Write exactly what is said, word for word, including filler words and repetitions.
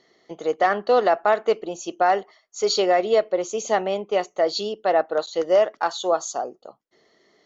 Entretanto, la parte principal se llegaría precisamente hasta allí para proceder a su asalto.